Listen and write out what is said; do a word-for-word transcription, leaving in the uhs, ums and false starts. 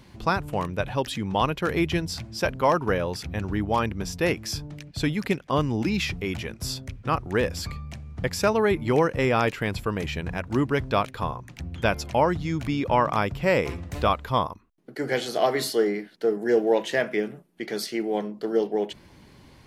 platform that helps you monitor agents, set guardrails, and rewind mistakes, so you can unleash agents, not risk. Accelerate your A I transformation at Rubrik dot com. That's R U B R I K dot com. Gukesh is obviously the real world champion because he won the real world